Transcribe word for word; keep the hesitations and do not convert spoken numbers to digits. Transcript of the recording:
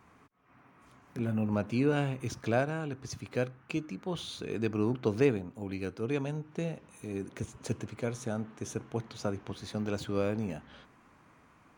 La normativa es clara al especificar qué tipos de productos deben obligatoriamente eh, certificarse antes de ser puestos a disposición de la ciudadanía.